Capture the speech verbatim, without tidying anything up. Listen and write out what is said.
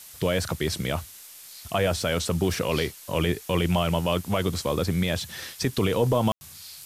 tuo eskapismia ajassa, jossa Bush oli, oli, oli maailman vaikutusvaltaisin mies. Sitten tuli Obama,